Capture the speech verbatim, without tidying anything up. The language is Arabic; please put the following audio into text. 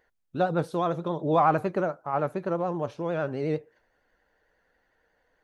لا بس هو على فكره، وعلى فكره على فكره بقى المشروع يعني ايه،